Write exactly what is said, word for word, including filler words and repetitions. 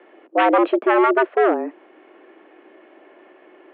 Why didn't you tell me before?